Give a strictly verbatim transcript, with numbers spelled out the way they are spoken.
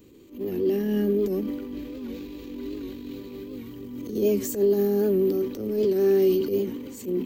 Inhalando y exhalando todo el aire, sintiendo